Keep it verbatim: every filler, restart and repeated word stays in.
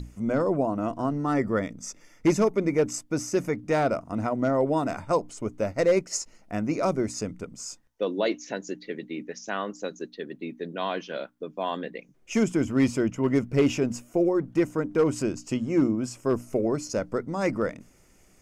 marijuana on migraines. He's hoping to get specific data on how marijuana helps with the headaches and the other symptoms. The light sensitivity, the sound sensitivity, the nausea, the vomiting. Schuster's research will give patients four different doses to use for four separate migraines.